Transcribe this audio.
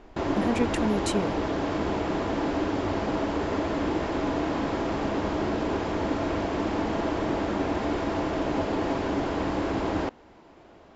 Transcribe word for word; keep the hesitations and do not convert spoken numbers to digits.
one hundred twenty-two.